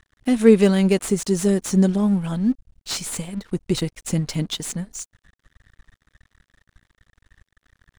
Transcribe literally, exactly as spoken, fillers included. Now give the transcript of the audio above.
"Every villain gets his deserts in the long run," she said with bitter sententiousness.